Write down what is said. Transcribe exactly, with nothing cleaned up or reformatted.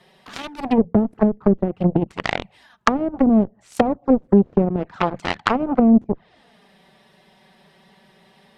how maybe the best life coach I can be today. I am going to selflessly share my content. I am going to